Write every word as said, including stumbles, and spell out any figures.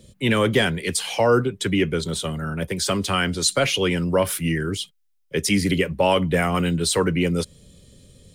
you know, again, it's hard to be a business owner. And I think sometimes, especially in rough years, it's easy to get bogged down and to sort of be in this